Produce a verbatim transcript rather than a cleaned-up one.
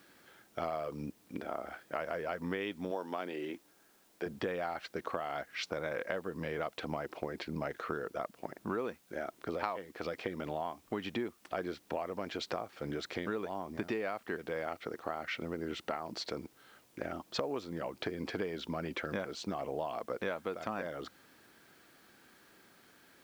Um, uh, I, I made more money the day after the crash than I ever made up to my point in my career at that point. Really? Yeah, because I, because I came in long. What'd you do? I just bought a bunch of stuff and just came really? along. The yeah. day after? The day after the crash, and everything just bounced. And yeah, so it wasn't, you know, t in today's money terms, yeah. it's not a lot, but yeah, but time. Then it was